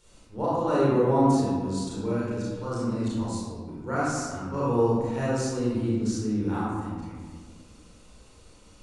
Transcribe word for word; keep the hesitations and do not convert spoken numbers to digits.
What the labourer wanted was to work as pleasantly as possible, with rest and above all, carelessly, heedlessly, without thinking.